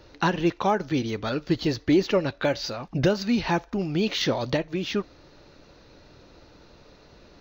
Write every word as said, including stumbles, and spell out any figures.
a record variable which is based on a cursor. Thus we have to make sure that we should